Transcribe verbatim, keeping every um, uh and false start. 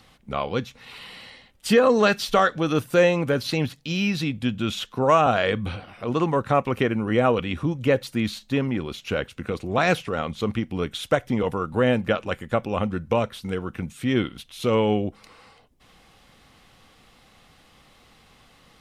knowledge. Till, let's start with a thing that seems easy to describe, a little more complicated in reality. Who gets these stimulus checks? Because last round, some people expecting over a grand got like a couple of hundred bucks and they were confused. So